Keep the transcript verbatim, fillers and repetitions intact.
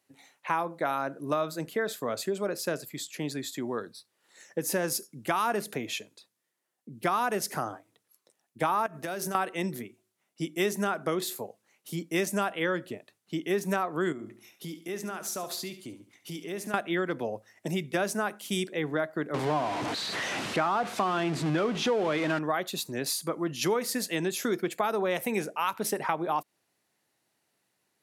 how God loves and cares for us. Here's what it says if you change these two words. It says, God is patient. God is kind. God does not envy. He is not boastful. He is not arrogant. He is not rude. He is not self-seeking. He is not irritable. And he does not keep a record of wrongs. God finds no joy in unrighteousness, but rejoices in the truth, which, by the way, I think is opposite how we often